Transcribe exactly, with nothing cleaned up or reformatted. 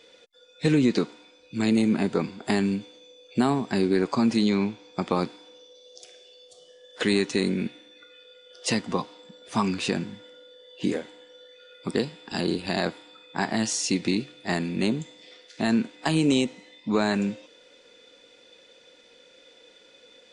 Hello YouTube, my name is Ibam, and now I will continue about creating checkbox function here. Okay, I have A S C B and name, and I need one